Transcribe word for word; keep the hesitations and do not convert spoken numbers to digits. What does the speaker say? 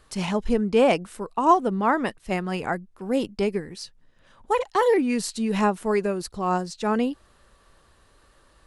to help him dig, for all the Marmot family are great diggers. What other use do you have for those claws, Johnny?